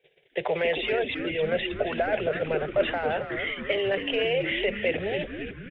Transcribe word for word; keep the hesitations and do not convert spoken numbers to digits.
de Comercio expidió una circular la semana pasada en la que se permite